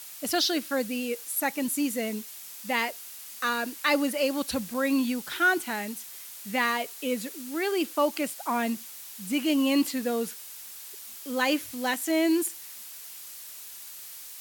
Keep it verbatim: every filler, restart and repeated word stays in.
especially for the second season, that um, I was able to bring you content that is really focused on digging into those life lessons